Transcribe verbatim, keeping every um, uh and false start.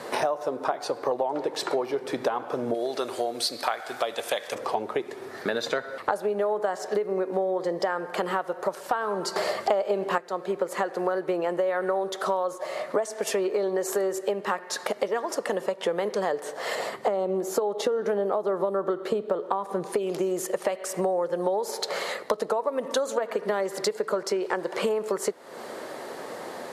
Health impacts of prolonged exposure to damp and mould in homes impacted by defective concrete. Minister. As we know that living with mould and damp can have a profound uh, impact on people's health and well-being, and they are known to cause respiratory illnesses, impact, it also can affect your mental health. Um, so children and other vulnerable people often feel these effects more than most, but the government does recognise the difficulty and the painful situation.